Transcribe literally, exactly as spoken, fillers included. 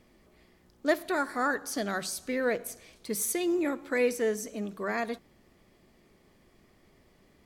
Lift our hearts and our spirits to sing your praises in gratitude.